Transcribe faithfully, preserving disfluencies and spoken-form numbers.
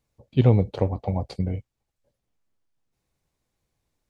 이름은 들어봤던 것 같은데.